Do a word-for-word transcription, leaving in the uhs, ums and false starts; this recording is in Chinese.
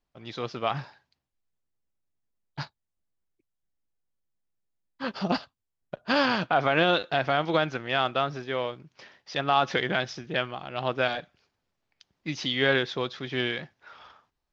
你说是吧？哎，反正哎，反正不管怎么样，当时就先拉扯一段时间嘛，然后再一起约着说出去